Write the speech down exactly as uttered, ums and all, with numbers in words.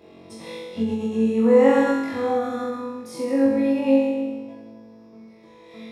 He will come to read